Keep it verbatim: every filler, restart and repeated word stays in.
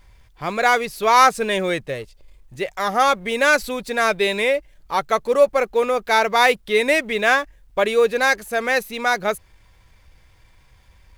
हमरा विश्वास नहि होइत अछि जे अहाँ बिना सूचना देने आ ककरो पर कोनो कार्रवाई केने बिना परियोजनाक समय सीमा घस